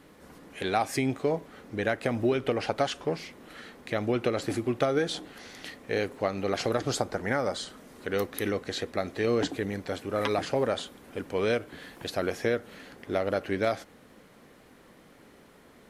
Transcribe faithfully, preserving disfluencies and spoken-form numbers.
en la A cinco verá que han vuelto los atascos, que han vuelto las dificultades eh, cuando las obras no están terminadas. Creo que lo que se planteó es que mientras duraran las obras, el poder establecer la gratuidad